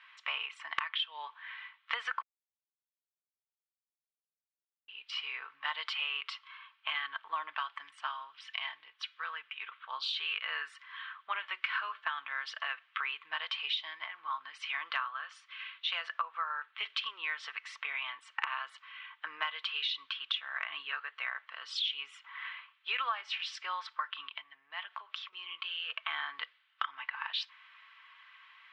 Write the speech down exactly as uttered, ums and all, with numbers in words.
space, an actual physical to meditate and learn about themselves, and it's really beautiful. She is one of the co-founders of Breathe Meditation and Wellness here in Dallas. She has over fifteen years of experience as a meditation teacher and a yoga therapist. She's utilized her skills working in the medical community, and oh my gosh,